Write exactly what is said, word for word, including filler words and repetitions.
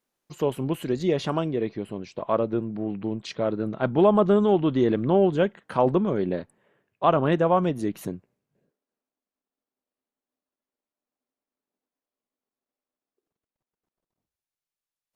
olursa olsun bu süreci yaşaman gerekiyor sonuçta. Aradığın, bulduğun, çıkardığın. Ay, bulamadığın oldu diyelim. Ne olacak? Kaldı mı öyle? Aramaya devam edeceksin.